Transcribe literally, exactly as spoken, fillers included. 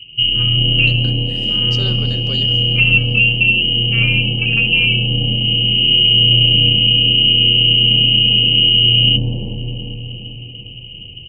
Solo con el pollo.